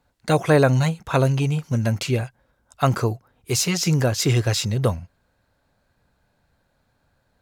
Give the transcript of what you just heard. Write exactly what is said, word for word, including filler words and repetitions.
दावख्लायलांनाय फालांगिनि मोनदांथिया आंखौ एसे जिंगा सिहोगासिनो दं।